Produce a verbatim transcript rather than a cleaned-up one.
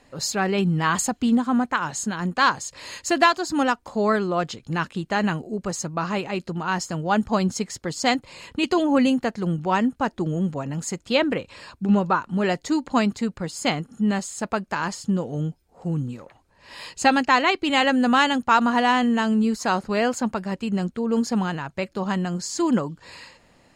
Australia ay nasa pinakamataas na antas. Sa datos mula CoreLogic, nakita ng upa sa bahay ay tumaas ng one point six percent nitong huling tatlong buwan patungong buwan ng Setyembre. Bumaba mula two point two percent na sa pagtaas noong Hunyo. Samantala, ipinalam naman ng pamahalaan ng New South Wales ang paghatid ng tulong sa mga naapektuhan ng sunog